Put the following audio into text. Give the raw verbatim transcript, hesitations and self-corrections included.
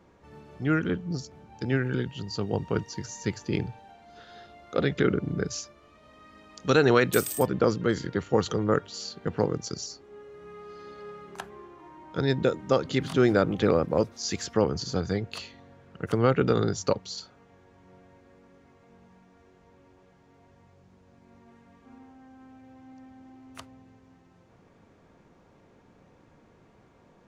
New religions, the new religions of one point sixteen got included in this. But anyway, just what it does basically force converts your provinces. And it do, do, keeps doing that until about six provinces, I think, are converted, and then it stops.